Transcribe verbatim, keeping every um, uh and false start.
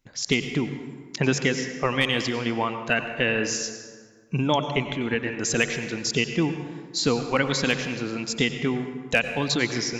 state two. In this case, Armenia is the only one that is not included in the selections in state two. So whatever selections is in state two, that also exists in